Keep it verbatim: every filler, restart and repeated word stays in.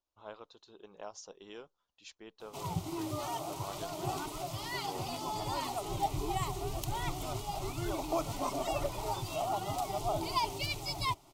Er heiratete in erster Ehe die spätere Königin Amalia Theodora.